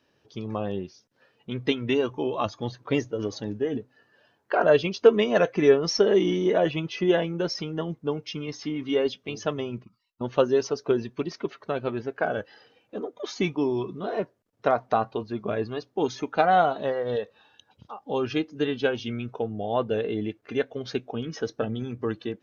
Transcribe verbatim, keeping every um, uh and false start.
um pouquinho mais entender as consequências das ações dele. Cara, a gente também era criança e a gente ainda assim não, não tinha esse viés de pensamento, não fazia essas coisas. E por isso que eu fico na cabeça, cara, eu não consigo, não é tratar todos iguais, mas, pô, se o cara, é, o jeito dele de agir me incomoda, ele cria consequências pra mim, porque